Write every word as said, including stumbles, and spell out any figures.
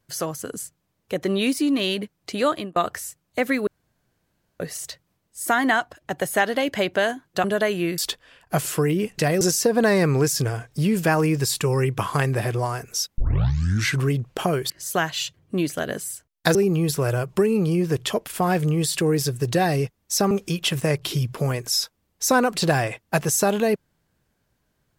sources. Get the news you need to your inbox every week. Post. Sign up at the saturday paper dot a u. A free daily. As a seven a.m. listener, you value the story behind the headlines. You should read Post slash newsletters. As a newsletter bringing you the top five news stories of the day, summing each of their key points. Sign up today at the Saturday